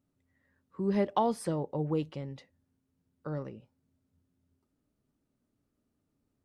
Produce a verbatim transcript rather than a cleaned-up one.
who had also awakened early.